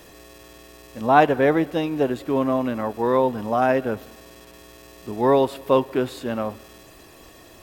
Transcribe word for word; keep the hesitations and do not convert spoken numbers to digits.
In light of everything that is going on in our world, in light of the world's focus in a